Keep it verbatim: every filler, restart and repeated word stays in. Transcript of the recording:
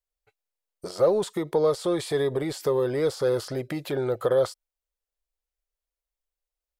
За узкой полосой серебристого леса и ослепительно красной